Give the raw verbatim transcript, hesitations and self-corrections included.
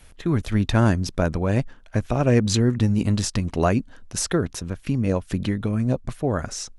Two or three times, by the way, I thought I observed in the indistinct light the skirts of a female figure going up before us.